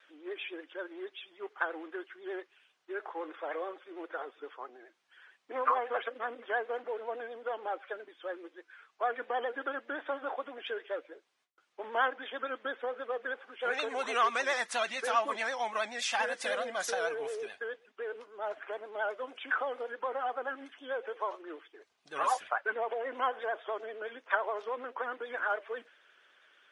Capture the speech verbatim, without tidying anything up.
یه شرکت یه چیزی رو پرونده توی یه کنفرانسی متاسفانه اینو باید داشتن همین کردن به عنوان نمیدونم مسکن بیست و پنج متری و اگه بلده بره بسازه خودمون شرکته و مردشه بره بسازه و بفروشه. ببینید مدیر عامل اتحادیه تعاونی‌های عمرانی شهر تهران مسئله رو گفته. به مسکن مردم چی کار داری؟ باره اولا نیست که اتفاق میفته. درسته. بنابراین من رسانه ملی تقاضا میکنم به یه حرفای